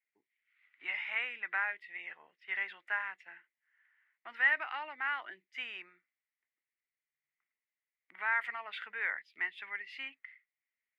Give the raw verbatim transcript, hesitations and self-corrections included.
Je hele buitenwereld, je resultaten. Want we hebben allemaal een team waar van alles gebeurt. Mensen worden ziek,